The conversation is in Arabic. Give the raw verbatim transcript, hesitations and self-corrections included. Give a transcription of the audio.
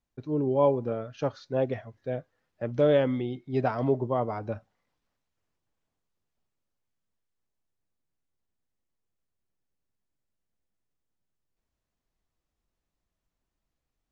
بتقول واو ده شخص ناجح وبتاع، هيبداوا يعني يدعموك بقى بعدها.